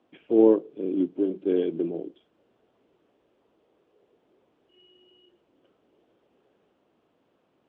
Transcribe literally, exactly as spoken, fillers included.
before uh, you print the, the mold.